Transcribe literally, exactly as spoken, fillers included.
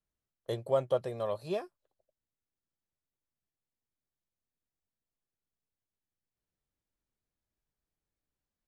En cuanto a tecnología,